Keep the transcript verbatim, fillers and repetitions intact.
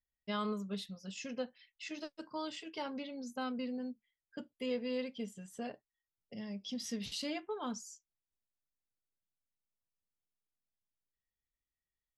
Yalnız başımıza. Şurada şurada konuşurken birimizden birinin hıt diye bir yeri kesilse e, kimse bir şey yapamaz.